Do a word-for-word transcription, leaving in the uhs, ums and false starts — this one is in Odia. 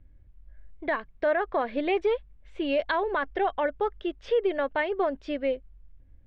ଡାକ୍ତର କହିଲେ ଯେ ସିଏ ଆଉ ମାତ୍ର ଅଳ୍ପ କିଛି ଦିନ ପାଇଁ ବଞ୍ଚିବେ ।